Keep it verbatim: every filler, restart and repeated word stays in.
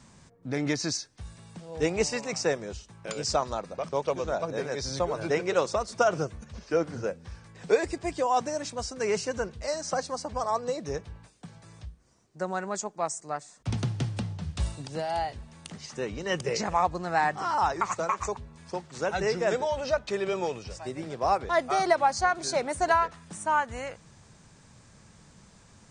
Dengesiz. Dengesizlik sevmiyorsun evet. insanlarda. Bak, çok güzel. Bak, evet, tutamadım. Dengeli olsan tutardın. Çok güzel. Öykü peki o ada yarışmasında yaşadın en saçma sapan an neydi? Damarıma çok bastılar. Güzel. İşte yine de. Cevabını verdim. Aa, üç tane çok çok güzel D geldi. Cümle mi olacak, kelime mi olacak? Dediğin gibi abi. Hadi D ile başlayan bir şey. Mesela Sadi